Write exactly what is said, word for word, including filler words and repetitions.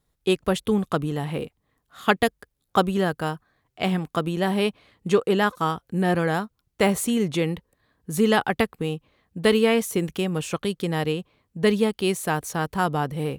ایک پشتون قبیلہ ہے خٹک قبیلہ کا اہم قبیلہ ہے جو علاقہ نرڑہ، تحصیل جنڈ، ضلع اٹک میں دریائے سندھ کے مشرقی کنارے دریا کے ساتھ ساتھ آباد ہے۔